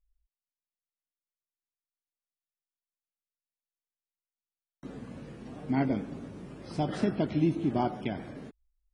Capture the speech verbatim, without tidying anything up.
Madam, सबसे तकलीफ की बात क्या है?